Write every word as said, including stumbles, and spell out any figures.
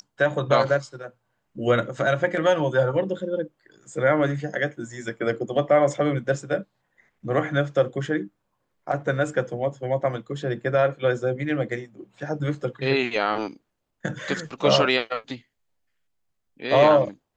تاخد بقى صح. درس ده. وانا فانا فاكر بقى الموضوع يعني برضه، خلي بالك الثانويه العامه دي في حاجات لذيذه كده. كنت بطلع انا واصحابي من الدرس ده، نروح نفطر كشري. حتى الناس كانت في مط- في مطعم الكشري كده، عارف اللي هو ازاي، مين المجانين دول، في حد بيفطر كشري؟ ايه يا عم، تفطر اه كشري يا ابني؟ ايه يا اه عم؟